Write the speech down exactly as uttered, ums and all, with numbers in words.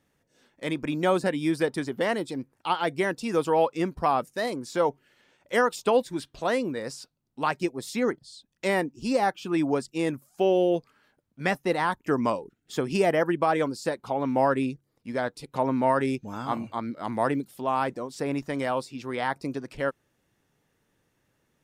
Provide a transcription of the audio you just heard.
And he, but he knows how to use that to his advantage. And I, I guarantee those are all improv things. So Eric Stoltz was playing this like it was serious. And he actually was in full method actor mode. So he had everybody on the set call him Marty. You got to call him Marty. Wow. I'm, I'm, I'm Marty McFly. Don't say anything else. He's reacting to the character.